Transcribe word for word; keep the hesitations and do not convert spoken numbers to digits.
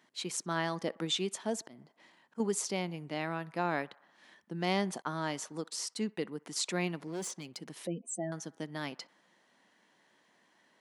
She smiled at Brigitte's husband, who was standing there on guard. The man's eyes looked stupid with the strain of listening to the faint sounds of the night.